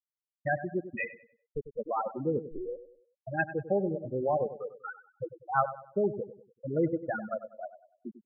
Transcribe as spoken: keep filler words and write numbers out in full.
catches its bait, puts it alive into the pool, and after holding it underwater for a time, takes it out, fills it, and lays it down by the side of the sea.